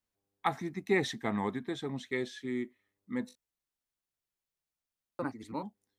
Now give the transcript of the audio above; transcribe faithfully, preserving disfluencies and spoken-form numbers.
αθλητικές ικανότητες, έχουν σχέση με τον αθλητισμό